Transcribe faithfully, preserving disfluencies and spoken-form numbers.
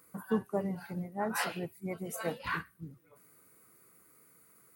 Azúcar en general se refiere a este artículo.